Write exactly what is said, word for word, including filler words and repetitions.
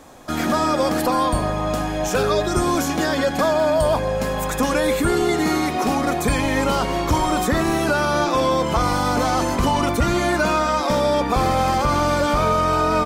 Mało kto, że odróżnia je to, w której chwili kurtyna, kurtyna opada, kurtyna